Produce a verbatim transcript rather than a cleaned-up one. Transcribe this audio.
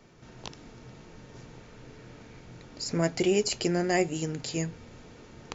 смотреть киноновинки